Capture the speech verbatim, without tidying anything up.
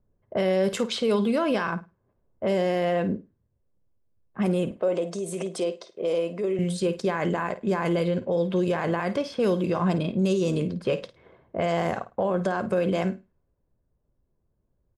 Ee, çok şey oluyor ya, e, hani böyle gezilecek, e, görülecek yerler, yerlerin olduğu yerlerde şey oluyor, hani ne yenilecek? Ee, orada böyle